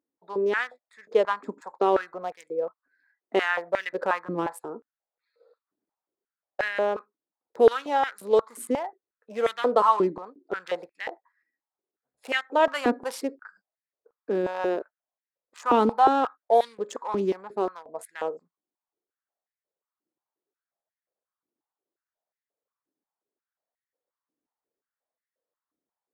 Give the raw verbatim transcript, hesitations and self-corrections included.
Bulunduğum yer Türkiye'den çok çok daha uyguna geliyor. Eğer böyle bir kaygın varsa. Eee, Polonya zlotisi Euro'dan daha uygun öncelikle. Fiyatlar da yaklaşık eee, şu anda on buçuk on yirmi falan olması lazım.